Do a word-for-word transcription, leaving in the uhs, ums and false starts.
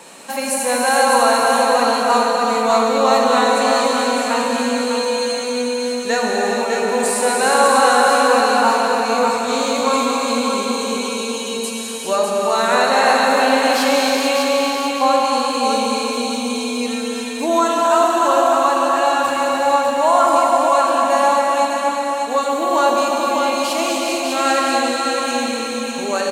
في السماوات والأرض وهو العزيز الحكيم له ملك السماوات والأرض يحيي ويميت وهو على كل شيء قدير هو الأول والآخر والظاهر والباطن وهو بكل شيء عليم